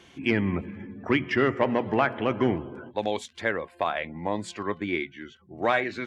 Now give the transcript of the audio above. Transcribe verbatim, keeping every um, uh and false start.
In Creature from the Black Lagoon, the most terrifying monster of the ages rises